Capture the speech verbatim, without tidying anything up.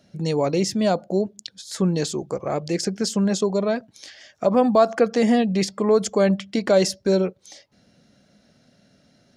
दिखने वाले, इसमें आपको शून्य शो कर रहा है, आप देख सकते हैं शून्य शो कर रहा है। अब हम बात करते हैं डिस्क्लोज क्वांटिटी का। इस पर